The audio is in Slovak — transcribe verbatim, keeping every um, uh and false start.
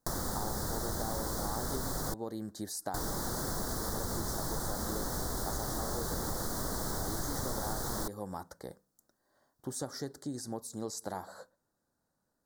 A on povedal, nádej, hovorím ti, vstaň. Mŕtvy sa posadil a začal hovoriť. A Ježiš ho vrátil jeho matke. Tu sa všetkých zmocnil strach.